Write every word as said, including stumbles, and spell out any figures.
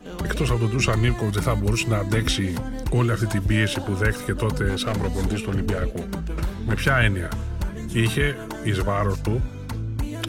Εκτός από τον Ντούσαν Ίβκοβιτς δεν θα μπορούσε να αντέξει όλη αυτή την πίεση που δέχτηκε τότε σαν προπονητής του Ολυμπιακού. Με ποια έννοια? Είχε εις βάρος του